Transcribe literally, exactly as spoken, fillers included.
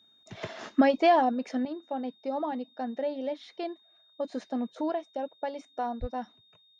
Ma ei tea, miks on Infoneti omanik Andrei Leškin otsustanud suurest jalgpallist taanduda.